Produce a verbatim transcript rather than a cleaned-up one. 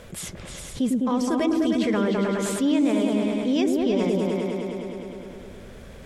He's also been featured on C N N, E S P N,